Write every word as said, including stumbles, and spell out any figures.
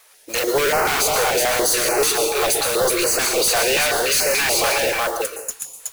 Denbora asko behar izan zuen gaztelanizatzaileak izena ematen.